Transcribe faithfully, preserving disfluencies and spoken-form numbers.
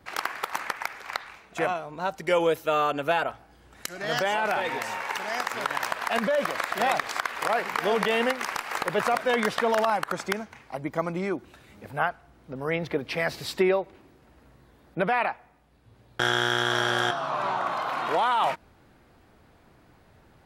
Jim. Um, I have to go with uh, Nevada. Good Nevada. Answer. Vegas. Good answer. And Vegas, yeah. Vegas. Right, yeah. Little gaming. If it's up there, you're still alive. Christina, I'd be coming to you. If not, the Marines get a chance to steal Nevada. Wow.